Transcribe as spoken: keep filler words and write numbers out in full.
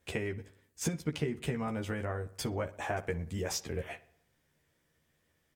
McCabe since McCabe came on his radar to what happened yesterday.